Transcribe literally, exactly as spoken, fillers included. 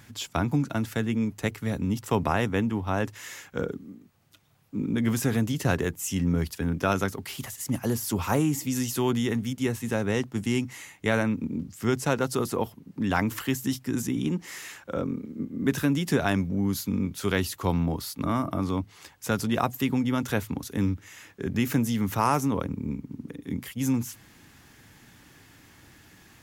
schwankungsanfälligen Tech-Werten nicht vorbei, wenn du halt äh, eine gewisse Rendite halt erzielen möchtest. Wenn du da sagst, okay, das ist mir alles zu heiß, wie sich so die Nvidias dieser Welt bewegen, ja, dann wird es halt dazu, dass du auch langfristig gesehen ähm, mit Renditeeinbußen zurechtkommen musst. Ne? Also ist halt so die Abwägung, die man treffen muss. In äh, defensiven Phasen oder in, in Krisen